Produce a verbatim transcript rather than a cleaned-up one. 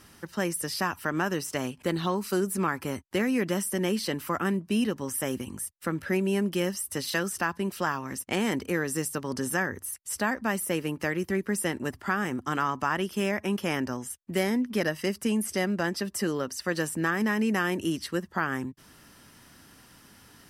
place to shop for Mother's Day than Whole Foods Market. They're your destination for unbeatable savings, from premium gifts to show-stopping flowers and irresistible desserts. Start by saving thirty-three percent with Prime on all body care and candles. Then get a fifteen-stem bunch of tulips for just nine ninety-nine each with Prime.